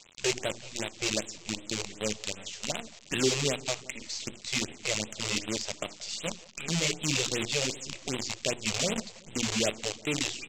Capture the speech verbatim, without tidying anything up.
rétablir la paix et la sécurité au niveau international. L'ONU en tant que structure est en train de jouer sa partition, mais il revient aussi aux États du monde de lui apporter le